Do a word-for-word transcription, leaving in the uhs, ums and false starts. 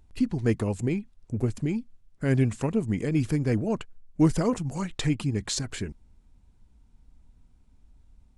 People make of me, with me, and in front of me anything they want, without my taking exception.